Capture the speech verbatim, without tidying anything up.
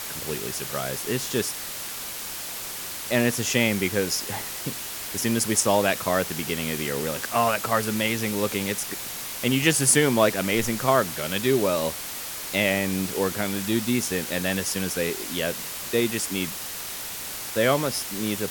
completely surprised. It's just, and it's a shame because as soon as we saw that car at the beginning of the year, we were like, oh, that car's amazing looking. It's, and you just assume like amazing car, gonna do well, and or gonna do decent. And then as soon as they, yeah, they just need, they almost need to